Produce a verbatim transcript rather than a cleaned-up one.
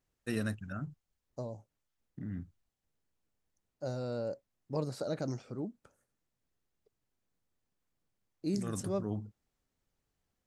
زي انا كده. اه. مم. آه، برضه اسالك عن الحروب. ايه برضه السبب؟ حروب.